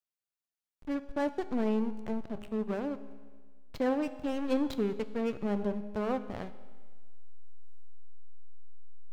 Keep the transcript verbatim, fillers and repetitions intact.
through pleasant lanes and country roads, till we came into the great London thoroughfare.